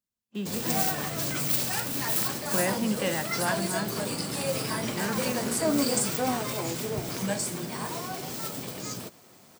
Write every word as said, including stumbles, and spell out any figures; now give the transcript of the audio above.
y puedas interactuar más.